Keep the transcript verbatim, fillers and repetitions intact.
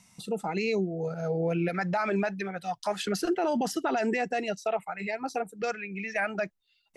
مصروف عليه و- والدعم المادي ما بيتوقفش. بس انت لو بصيت على انديه تانية اتصرف عليه، يعني مثلا في الدوري الانجليزي عندك